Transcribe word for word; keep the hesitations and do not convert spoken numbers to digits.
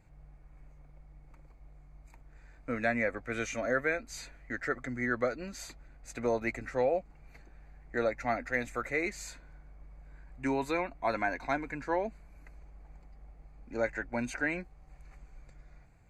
Moving down, you have your positional air vents, your trip computer buttons, stability control, your electronic transfer case, dual zone automatic climate control, electric windscreen,